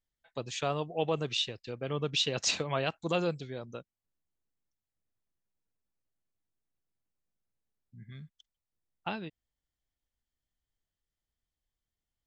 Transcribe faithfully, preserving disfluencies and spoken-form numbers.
Yapmadı. Şu an o, o bana bir şey atıyor. Ben ona bir şey atıyorum. Hayat buna döndü bir anda. Hı hı. Abi